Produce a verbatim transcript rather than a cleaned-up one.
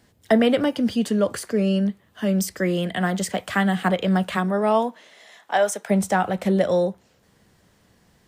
I made it my computer lock screen, home screen, and I just like kind of had it in my camera roll. I also printed out like a little